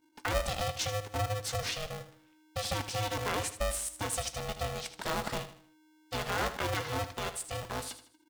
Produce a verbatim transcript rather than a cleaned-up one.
Alte Action ohne Zuschieben. Ich erkläre meistens, dass ich die Mittel nicht brauche. Der Rat einer Hautärztin aus